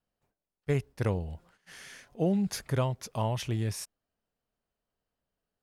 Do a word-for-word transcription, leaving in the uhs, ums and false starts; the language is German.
Petro. Und gerade anschliessend